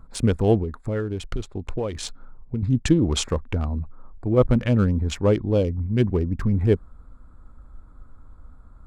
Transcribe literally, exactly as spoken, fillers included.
Smith Oldwick fired his pistol twice, when he too was struck down, the weapon entering his right leg midway between hip